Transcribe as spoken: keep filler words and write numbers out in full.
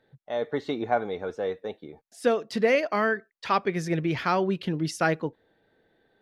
I appreciate you having me, Jose. Thank you. So today our topic is going to be how we can recycle